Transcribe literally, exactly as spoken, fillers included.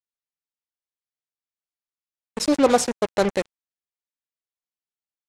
Eso es lo más importante.